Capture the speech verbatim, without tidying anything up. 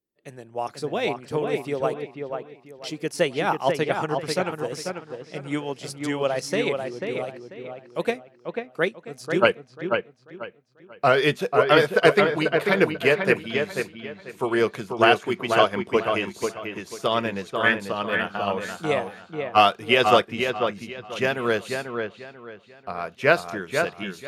and then walks and then away, walks and you totally away, feel, you totally like, feel like she could say, yeah, I'll take one hundred percent of this, and you will just do what I say, and you would be like, okay, okay, great, let's do it. Right, right, right. It's, I think we kind of get that he's for real, because last week we saw him put his son and his grandson in a house. Yeah, yeah. He has like these generous gestures that he's